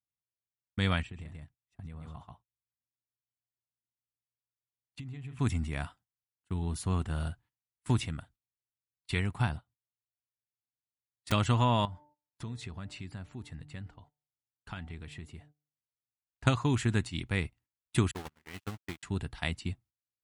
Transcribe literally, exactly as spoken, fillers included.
每晚十点向你问好。今天是父亲节啊，祝所有的父亲们节日快乐。小时候总喜欢骑在父亲的肩头，看这个世界。他厚实的脊背就是我们人生最初的台阶，